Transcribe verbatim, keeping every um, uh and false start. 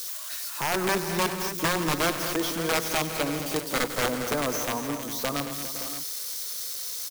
هر روز یک دو مدت پیش میرفتم تا اینکه تا پرنده آسامی دوستانم